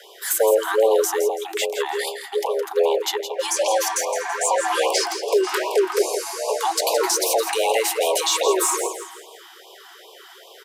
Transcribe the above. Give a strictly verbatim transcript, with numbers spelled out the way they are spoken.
Сохранился Podcast von E L F Media Schweiz.